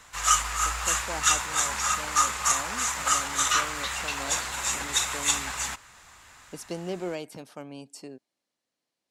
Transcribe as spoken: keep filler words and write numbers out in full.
Especially having our skin with friends and I'm enjoying it so much, and it's been it's been liberating for me to